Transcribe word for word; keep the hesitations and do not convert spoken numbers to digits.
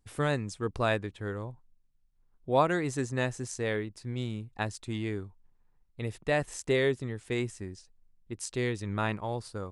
"Friends," replied the turtle, "water is as necessary to me as to you, and if death stares in your faces, it stares in mine also."